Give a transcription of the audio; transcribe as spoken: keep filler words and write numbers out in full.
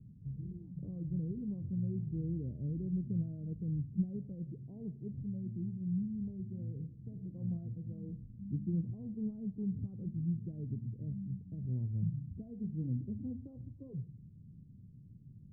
Oh, ik ben helemaal gemeten door Hidde. Hidde met zo'n uh, met zo'n knijper heeft hij alles opgemeten, hoeveel millimeter vet ik allemaal heb en zo. Dus toen het alles online komt, gaat alsjeblieft kijken. Het is echt, het is echt lachen. Kijk eens jongen, ik heb gewoon zelf gekookt.